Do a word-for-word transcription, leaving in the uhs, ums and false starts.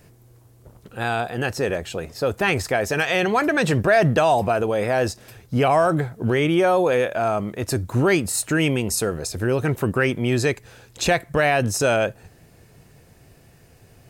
Uh, and that's it, actually. So thanks, guys. And, and I wanted to mention Brad Dahl, by the way, has Yarg Radio. It, um, it's a great streaming service. If you're looking for great music, check Brad's... Uh,